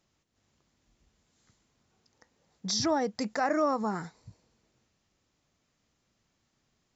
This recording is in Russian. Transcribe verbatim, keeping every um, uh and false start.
джой ты корова